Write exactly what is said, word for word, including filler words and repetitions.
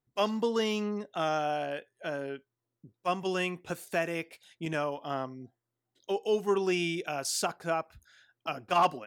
bumbling, uh, uh, bumbling, pathetic, you know, um, overly uh, sucked up uh, goblin.